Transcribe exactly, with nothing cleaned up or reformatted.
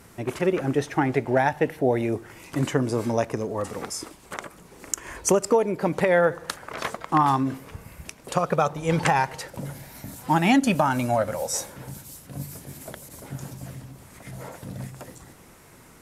negativity. I'm just trying to graph it for you in terms of molecular orbitals. So let's go ahead and compare, um, talk about the impact on antibonding orbitals.